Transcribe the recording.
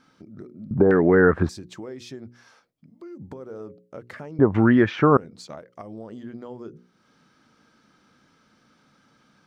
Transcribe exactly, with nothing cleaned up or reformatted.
they're aware of his situation, but a, a kind of reassurance. I, I want you to know that